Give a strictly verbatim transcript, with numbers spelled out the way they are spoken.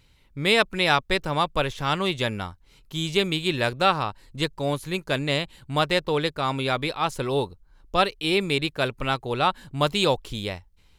में अपने आपै थमां परेशान होई जन्नां की जे मिगी लगदा हा जे कौंसलिंग कन्नै मते तौले कामयाबी हासल होग, पर एह् मेरी कल्पना कोला मती औखी ऐ।